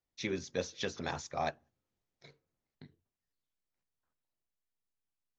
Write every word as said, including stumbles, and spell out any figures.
She was just, just a mascot.